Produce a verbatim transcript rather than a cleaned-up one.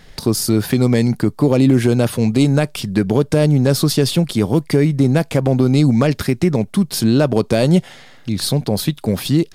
ce phénomène que Coralie Lejeune a fondé N A C de Bretagne, une association qui recueille des nacs abandonnés ou maltraités dans toute la Bretagne. Ils sont ensuite confiés